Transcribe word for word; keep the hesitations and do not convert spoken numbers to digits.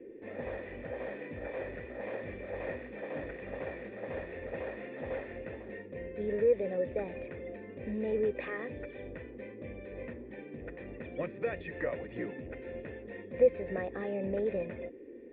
We live in Ozette. May we pass? What's that you got with you? This is my Iron Maiden.